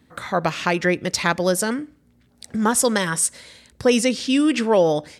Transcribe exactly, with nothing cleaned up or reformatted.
carbohydrate metabolism. Muscle mass plays a huge role